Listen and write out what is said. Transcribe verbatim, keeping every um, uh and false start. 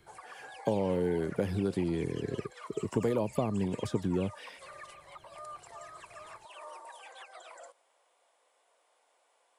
og øh, hvad hedder det, øh, global opvarmning og så videre.